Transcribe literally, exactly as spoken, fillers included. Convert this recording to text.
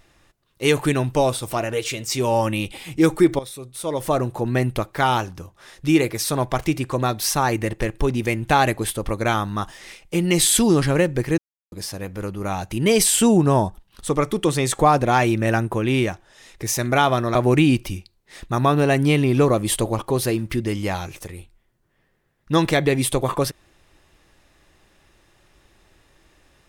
E io qui non posso fare recensioni, io qui posso solo fare un commento a caldo, dire che sono partiti come outsider per poi diventare questo programma, e nessuno ci avrebbe creduto che sarebbero durati, nessuno, soprattutto se in squadra hai Melancolia, che sembravano favoriti, ma Manuel Agnelli in loro ha visto qualcosa in più degli altri, non che abbia visto qualcosa